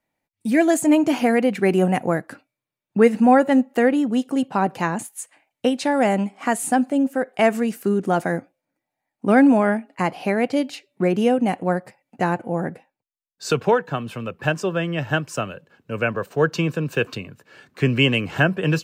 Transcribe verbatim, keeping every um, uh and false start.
You're listening to Heritage Radio Network. With more than thirty weekly podcasts, H R N has something for every food lover. Learn more at heritage radio network dot org. Support comes from the Pennsylvania Hemp Summit, November fourteenth and fifteenth, convening hemp industry